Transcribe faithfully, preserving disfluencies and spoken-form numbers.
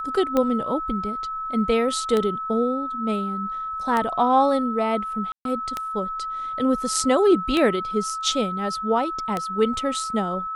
The good woman opened it, and there stood an old man, clad all in red from head to foot, and with a snowy beard at his chin as white as winter snow.